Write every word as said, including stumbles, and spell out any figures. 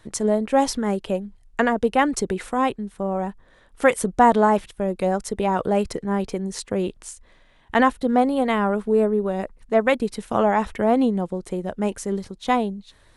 to learn dressmaking, and I began to be frightened for her, for it's a bad life for a girl to be out late at night in the streets, and after many an hour of weary work, they're ready to follow after any novelty that makes a little change.